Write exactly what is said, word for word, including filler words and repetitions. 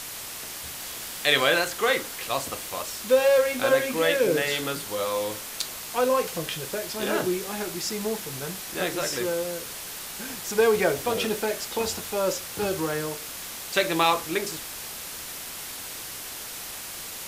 Anyway, that's great. Clusterfuss. Very, very good. And a great good. name as well. I like function effects. I yeah. hope we I hope we see more from them. Yeah, exactly. Uh, so there we go. Function yeah. effects, Clusterfuss, Third Rail. Check them out. Links